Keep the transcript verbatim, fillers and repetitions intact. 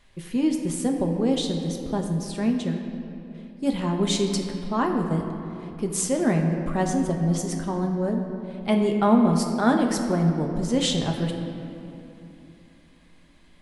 refused the simple wish of this pleasant stranger. Yet how was she to comply with it, considering the presence of Missus Collingwood and the almost unexplainable position of her